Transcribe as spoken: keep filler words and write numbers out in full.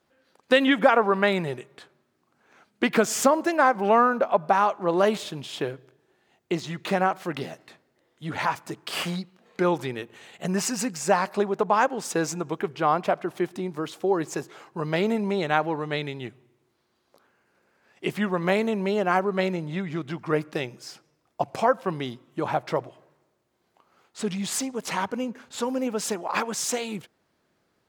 then you've got to remain in it. Because something I've learned about relationship is you cannot forget. You have to keep building it. And this is exactly what the Bible says in the book of John, chapter fifteen, verse four. It says, remain in me and I will remain in you. If you remain in me and I remain in you, you'll do great things. Apart from me, you'll have trouble. So do you see what's happening? So many of us say, well, I was saved.